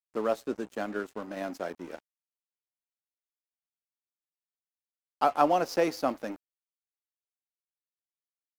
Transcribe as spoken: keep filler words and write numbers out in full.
The rest of the genders were man's idea. I, I want to say something.